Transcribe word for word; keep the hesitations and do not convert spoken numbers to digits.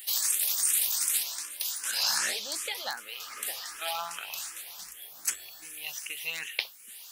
Ay, vete a la verga. Ah, tenías que ser